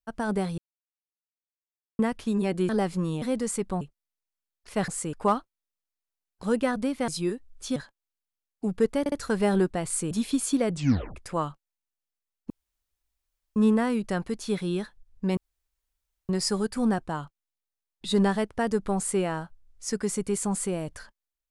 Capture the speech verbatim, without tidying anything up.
par derrière. Na cligna des yeux l'avenir et de ses pensées. Faire c'est quoi? Regarder vers les yeux, tire. Ou peut-être vers le passé, difficile à dire. Toi. Nina eut un petit rire, mais ne se retourna pas. Je n'arrête pas de penser à ce que c'était censé être.